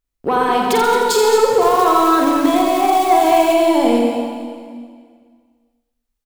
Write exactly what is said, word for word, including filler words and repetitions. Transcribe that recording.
Why don't you want me?